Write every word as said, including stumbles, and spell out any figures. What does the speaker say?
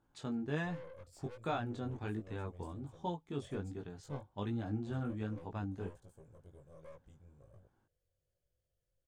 천대 국가안전관리대학원 허욱 교수 연결해서 어린이 안전을 위한 법안들